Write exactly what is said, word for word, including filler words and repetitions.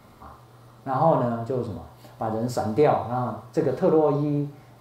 然后呢就什么把人闪掉，然后这个特洛伊